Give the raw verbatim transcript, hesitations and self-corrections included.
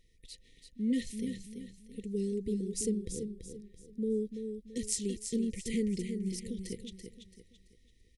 Nothing could well be more simple, more utterly unpretending in this cottage.